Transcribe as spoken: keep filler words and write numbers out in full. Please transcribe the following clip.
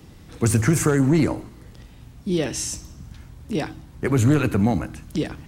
Was the truth very real? Yes. Yeah. It was real at the moment? Yeah.